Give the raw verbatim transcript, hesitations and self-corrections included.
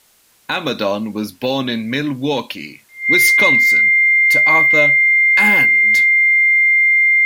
Amidon was born in Milwaukee, Wisconsin, to Arthur and